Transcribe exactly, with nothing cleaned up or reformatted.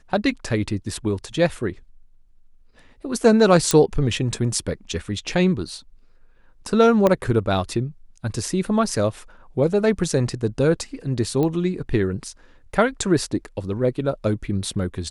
had dictated this will to Geoffrey. It was then that I sought permission to inspect Geoffrey's chambers, to learn what I could about him, and to see for myself whether they presented the dirty and disorderly appearance characteristic of the regular opium smoker's